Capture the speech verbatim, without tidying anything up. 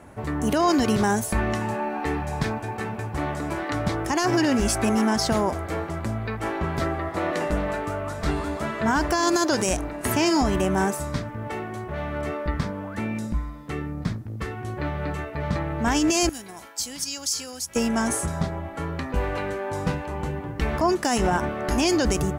色を塗ります。カラフルにしてみましょう。マーカーなどで線を入れます。マイネームの中字を使用しています。今回は粘土で立